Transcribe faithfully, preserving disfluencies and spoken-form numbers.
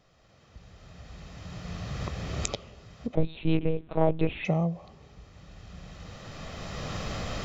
василий кадишев